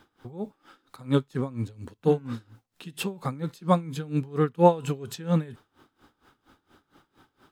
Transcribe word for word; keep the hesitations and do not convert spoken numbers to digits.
그리고 강력지방정부 또 음. 기초 강력지방정부를 도와주고 지원해